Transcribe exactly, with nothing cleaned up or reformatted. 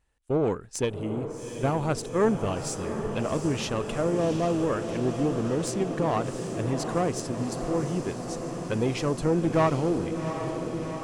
For, said he, thou hast earned thy sleep, and others shall carry on thy work, and reveal the mercy of God and his Christ to these poor heathens. Then they shall turn to God wholly.